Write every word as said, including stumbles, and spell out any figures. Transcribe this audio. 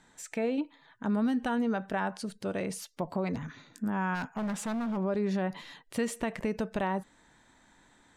a momentálne má prácu, v ktorej je spokojná. A ona sama hovorí, že cesta k tejto práci